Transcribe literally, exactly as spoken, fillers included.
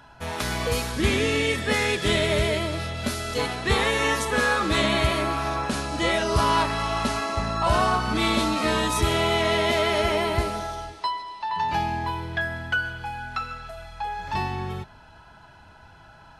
Ik blieb bij dich, dit bist für mich, der lacht op mijn gezicht.